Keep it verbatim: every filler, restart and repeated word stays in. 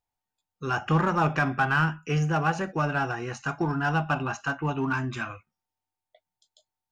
La torre del campanar és de base quadrada i està coronada per l'estàtua d'un àngel.